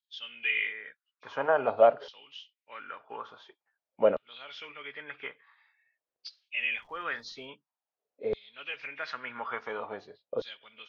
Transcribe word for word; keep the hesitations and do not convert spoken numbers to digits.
son de... ¿Te suenan los Dark Souls? O los juegos así. Bueno. Los Dark Souls lo que tienen es que en el juego en sí eh, no te enfrentas al mismo jefe dos veces. O sea, cuando